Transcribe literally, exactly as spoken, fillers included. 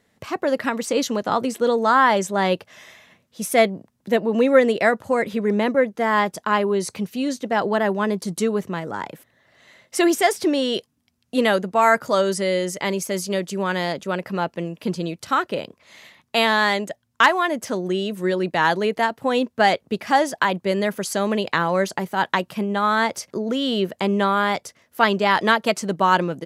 pepper the conversation with all these little lies. Like he said that when we were in the airport, he remembered that I was confused about what I wanted to do with my life. So he says to me, you know, the bar closes and he says, you know, do you want to do you want to come up and continue talking? And I wanted to leave really badly at that point, but because I'd been there for so many hours, I thought I cannot leave and not find out, not get to the bottom of this.